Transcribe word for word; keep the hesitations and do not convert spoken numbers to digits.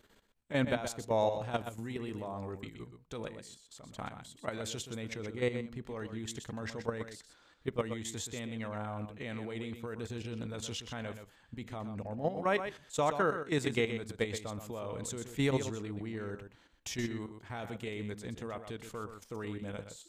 and basketball have really long review delays sometimes, right? That's just the nature of the game. People are used to commercial breaks. People are used to standing around and waiting for a decision, and that's just kind of become normal, right? Soccer is a game that's based on flow, and so it feels really weird to have a game that's interrupted for three minutes